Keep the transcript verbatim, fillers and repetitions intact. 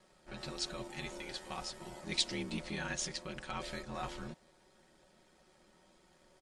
Red telescope, anything is possible. Extreme D P I, six button config, allow for